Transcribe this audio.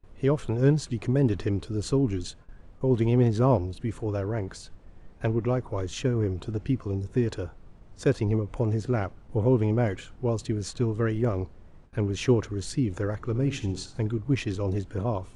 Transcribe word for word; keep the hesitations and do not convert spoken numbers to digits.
He often earnestly commended him to the soldiers, holding him in his arms before their ranks, and would likewise show him to the people in the theatre, setting him upon his lap, or holding him out whilst he was still very young, and was sure to receive their acclamations and good wishes on his behalf.